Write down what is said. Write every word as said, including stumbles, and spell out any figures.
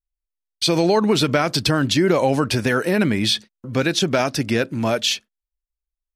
So the Lord was about to turn Judah over to their enemies, but it's about to get much